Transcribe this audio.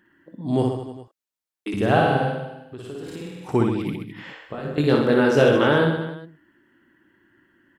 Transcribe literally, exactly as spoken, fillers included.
محدیگر به صورت خیلی کلی باید بگم به نظر من